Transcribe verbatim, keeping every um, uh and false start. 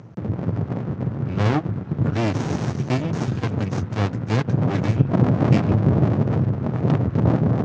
Now, these skills have been struck dead within him.